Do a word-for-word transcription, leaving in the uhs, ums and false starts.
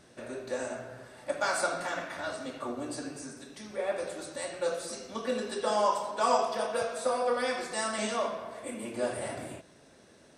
A good time. And by some kind of cosmic coincidences, the two rabbits were standing up looking at the dogs. The dogs jumped up and saw the rabbits down the hill, and they got happy.